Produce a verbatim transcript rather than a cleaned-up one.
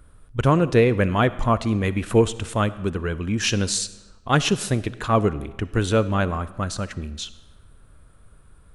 But on a day when my party may be forced to fight with the revolutionists, I should think it cowardly to preserve my life by such means.